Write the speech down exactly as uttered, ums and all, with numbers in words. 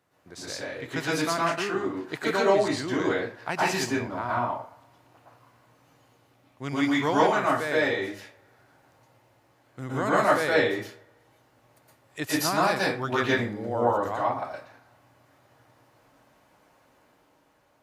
to say, because, because it's, it's not true. true. It could, it could always do it. it. I just, I just didn't know how. When, when we grow, grow in our faith, faith when we grow in our faith, faith it's, it's not, not that we're getting more of God.